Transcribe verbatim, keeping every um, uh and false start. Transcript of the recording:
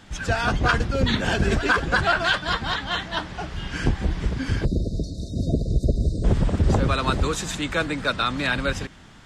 పడుతున్నది. సో ఇవాళ మా దోస్త్ శ్రీకాంత్ ఇంకా దామ్ని యానివర్సరీ